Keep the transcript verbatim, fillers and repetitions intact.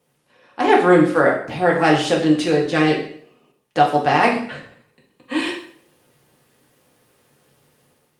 I have room for a paraglide shoved into a giant duffel bag.